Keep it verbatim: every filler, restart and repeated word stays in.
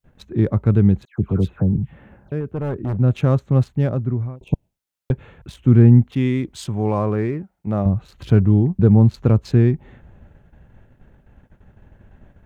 I akademicky podepsaní. To je teda jedna část vlastně a druhá část, studenti svolali na středu demonstraci